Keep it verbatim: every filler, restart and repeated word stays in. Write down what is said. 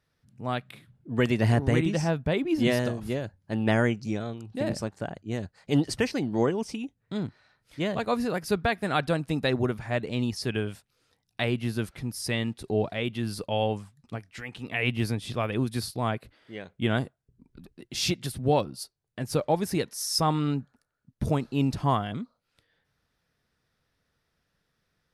like ready to have ready babies, ready to have babies yeah, and stuff. Yeah, and married young, things yeah. like that. Yeah, and especially in royalty. Mm. Yeah, like obviously, like so back then, I don't think they would have had any sort of ages of consent or ages of like drinking ages and shit like that. It was just like, yeah, you know, shit just was. And so obviously at some point in time,